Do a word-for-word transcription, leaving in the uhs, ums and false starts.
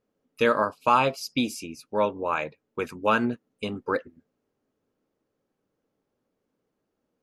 There are five species worldwide, with one in Britain.